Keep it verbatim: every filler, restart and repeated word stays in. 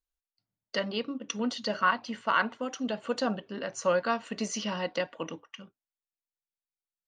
Daneben betonte der Rat die Verantwortung der Futtermittelerzeuger für die Sicherheit der Produkte.